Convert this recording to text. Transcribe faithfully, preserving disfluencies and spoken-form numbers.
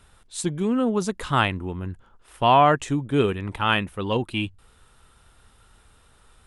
Siguna was a kind woman, far too good and kind for Loki.